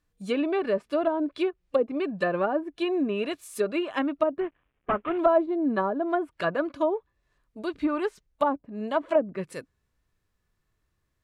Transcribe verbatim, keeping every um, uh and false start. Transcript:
ییٚلہ مےٚ ریستوران کہ پٔتمہ دروازٕ کنۍ نیرتھ سیوٚدُے امہ پتہٕ پکن واجنہ نالہ منٛز قدم تھوو، بہٕ پھیورس پتھ نفرت گژھِتھ۔